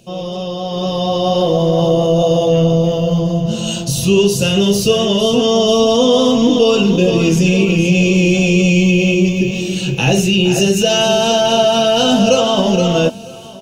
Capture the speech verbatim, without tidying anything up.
سوسن و سنبل بریزید عزیز زهرا